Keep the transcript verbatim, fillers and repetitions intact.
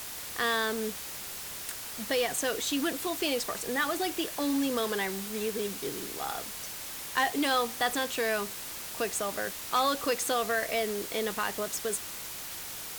Um, but yeah, so she went full Phoenix Force, and that was like the only moment I really, really loved. Uh, no, that's not true. Quicksilver. All of Quicksilver in, in Apocalypse was